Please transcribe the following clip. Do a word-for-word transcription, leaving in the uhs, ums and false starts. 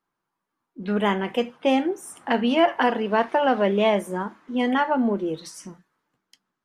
Durant aquest temps havia arribat a la vellesa i anava a morir-se.